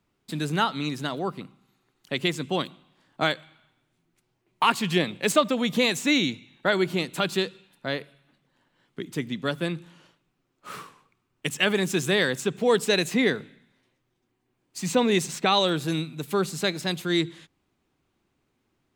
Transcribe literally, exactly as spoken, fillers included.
It does not mean it's not working. Hey, case in point. All right, oxygen. It's something we can't see, right? We can't touch it, right? But you take a deep breath in. Its evidence is there. It supports that it's here. See, some of these scholars in the first and second century,